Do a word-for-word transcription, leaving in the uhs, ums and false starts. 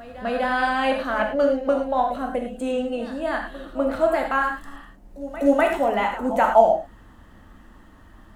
ไม่ได้พัดมึงมึงมองความเป็นจริงไอ้เหี้ยมึงเข้าใจป่ะกูไม่ทนแล้วกูจะออก